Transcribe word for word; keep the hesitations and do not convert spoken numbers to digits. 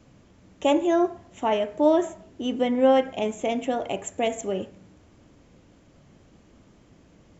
Cairnhill Fire Post Eben Road and Central Expressway